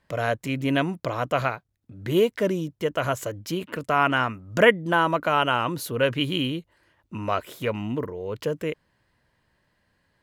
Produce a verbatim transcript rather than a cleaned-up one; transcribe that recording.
प्रतिदिनं प्रातः बेकरी इत्यतः सज्जीकृतानां ब्रेड् नामकानां सुरभिः मह्यं रोचते।